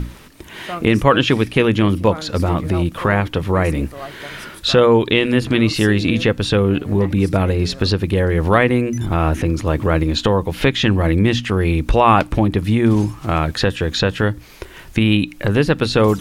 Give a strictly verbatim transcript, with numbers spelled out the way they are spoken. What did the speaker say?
in partnership with Kaylee Jones Books about the craft of writing. So in this miniseries, each episode will be about a specific area of writing, uh, things like writing historical fiction, writing mystery, plot, point of view, uh, et cetera, et cetera. The uh, this episode